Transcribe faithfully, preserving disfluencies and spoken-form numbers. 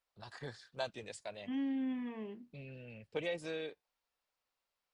なく、なんていうんですかうね。ーん。うん、とりあえず、